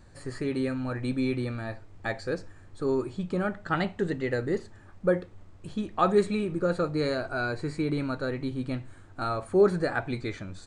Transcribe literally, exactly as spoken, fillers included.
S A D M or D B A D M access, so he cannot connect to the database, but he obviously, because of the uh, S A D M authority, he can uh, force the applications.